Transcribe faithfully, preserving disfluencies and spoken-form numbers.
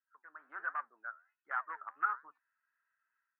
तो फिर मैं ये जवाब दूंगा कि आप लोग अपना सोच